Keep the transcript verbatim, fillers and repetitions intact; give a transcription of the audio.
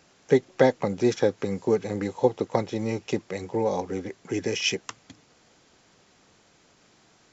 feedback on this has been good and we hope to continue keep and grow our reader readership